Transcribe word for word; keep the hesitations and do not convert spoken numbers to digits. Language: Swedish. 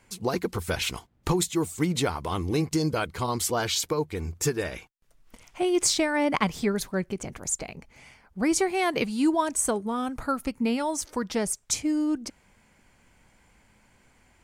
like a professional. Post your free job on linkedin.com slash spoken today. Hey, it's Sharon, and here's where it gets interesting. Raise your hand if you want salon perfect nails for just two